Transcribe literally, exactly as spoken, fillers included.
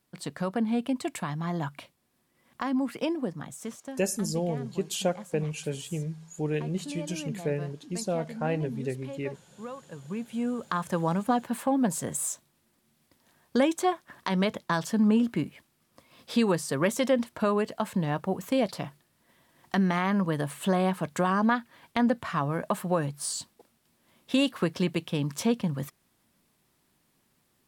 to Copenhagen to try my luck. I moved in with my sister. Dessen Sohn Yitzhak ben Shashim wurde in nicht-jüdischen Quellen mit Isaac Heine wiedergegeben. Wrote a review after one of my performances. Later, I met Alton Melby. He was the resident poet of Nørrebro Theatre, a man with a flair for drama and the power of words. He quickly became taken with